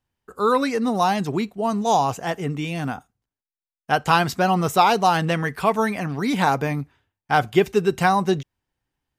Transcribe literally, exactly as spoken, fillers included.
early in the Lions' Week one loss at Indiana. That time spent on the sideline, then recovering and rehabbing, have gifted the talented